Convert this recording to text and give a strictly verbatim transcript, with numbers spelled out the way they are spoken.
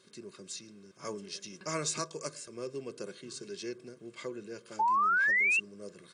مئتين وخمسين عون جديد. احنا نستحقوا اكثر، هذوما تراخيص اللي جاتنا، وبحول الله قاعدين نحضروا في المناظره.